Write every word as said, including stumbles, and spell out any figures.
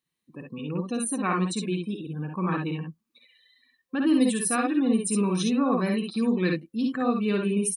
Tak minuta sa vama će biti Ivana Komadina. Mada je među savremenicima uživao veliki ugled i kao violinista